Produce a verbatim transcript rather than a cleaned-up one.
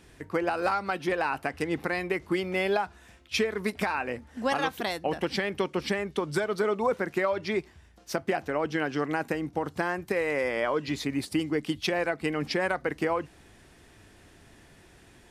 Quella lama gelata che mi prende qui nella cervicale. Guerra fredda. ottocento ottocento zero zero due, perché oggi, sappiatelo, oggi è una giornata importante, oggi si distingue chi c'era o chi non c'era, perché oggi